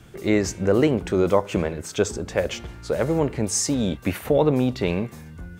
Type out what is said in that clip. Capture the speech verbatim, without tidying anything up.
is the link to the document. It's just attached. So everyone can see before the meeting